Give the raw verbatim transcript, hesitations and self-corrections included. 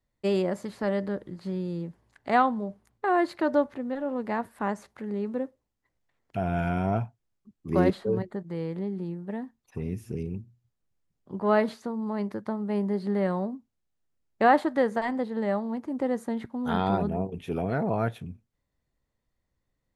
E essa história do- de Elmo, eu acho que eu dou o primeiro lugar fácil pro Libra. Ah, Gosto livre. muito dele, Libra. Sim, sim. Gosto muito também da de Leão. Eu acho o design da de Leão muito interessante como um Ah, todo. não, o Tilão é ótimo.